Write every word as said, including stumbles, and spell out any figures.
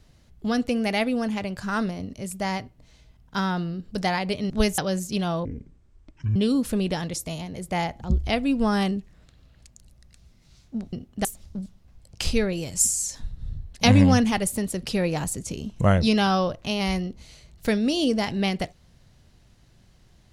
one thing that everyone had in common is that, um, but that I didn't, was, that was, you know, new for me to understand, is that everyone that's curious. Mm-hmm. Everyone had a sense of curiosity, right? You know, and for me, that meant that